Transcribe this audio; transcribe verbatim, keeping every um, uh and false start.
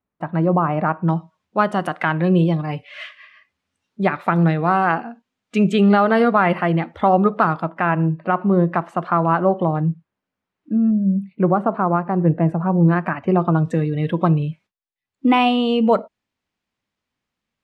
จากนโยบายรัฐเนาะว่าจะจัดการเรื่องนี้อย่างไรอยากฟังหน่อยว่าจริงๆแล้วนโยบายไทยเนี่ยพร้อมหรือเปล่ากับการรับมือกับสภาวะโลกร้อนอืมหรือว่าสภาวะการเปลี่ยนแปลงสภาพภูมิอากาศที่เรากำลังเจออยู่ในทุกวันนี้ในบท